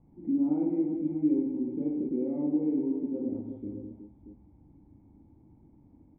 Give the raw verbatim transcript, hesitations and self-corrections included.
Ultimare simile a un concerto per oboe e voce da basso.